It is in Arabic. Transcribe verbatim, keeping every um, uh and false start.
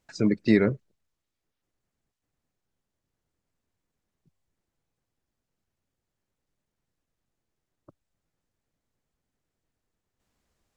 احسن بكتير ها؟